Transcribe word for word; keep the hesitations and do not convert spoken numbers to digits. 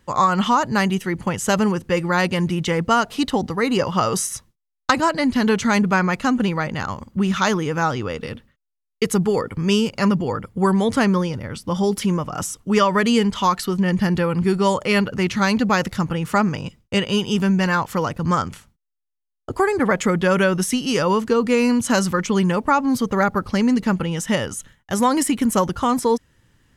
On Hot ninety-three point seven with Big Reg and D J Buck, he told the radio hosts, "I got Nintendo trying to buy my company right now. We highly evaluated. It's a board, me and the board. We're multimillionaires, the whole team of us. We already in talks with Nintendo and Google, and they trying to buy the company from me. It ain't even been out for like a month." According to Retro Dodo, the C E O of Go Games has virtually no problems with the rapper claiming the company is his, as long as he can sell the consoles